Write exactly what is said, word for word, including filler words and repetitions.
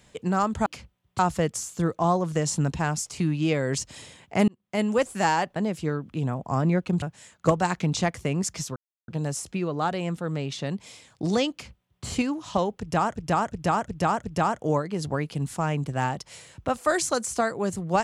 nonprofits through all of this in the past two years. And and with that, and if you're, you know, on your computer, go back and check things because we're going to spew a lot of information. Link to hope dot dot dot dot dot org is where you can find that. But first, let's start with what